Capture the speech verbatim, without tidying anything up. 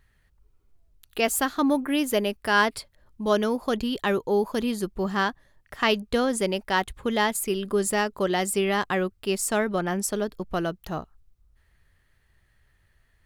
কেঁচা সামগ্ৰী যেনে কাঠ, বনৌষধি আৰু ঔষধি জোপোহা, খাদ্য যেনে কাঠফুলা, চিলগোজা, ক'লা জিৰা আৰু কেশৰ বনাঞ্চলত উপলব্ধ।